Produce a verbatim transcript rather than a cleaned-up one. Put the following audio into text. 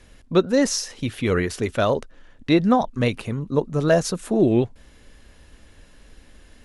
But this, he furiously felt, did not make him look the less a fool.